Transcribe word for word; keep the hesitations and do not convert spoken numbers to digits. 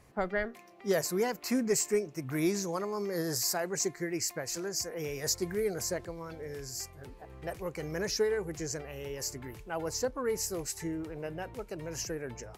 program? Yes, we have two distinct degrees. One of them is Cybersecurity Specialist, an A A S degree, and the second one is a Network Administrator, which is an A A S degree. Now, what separates those two in the Network Administrator job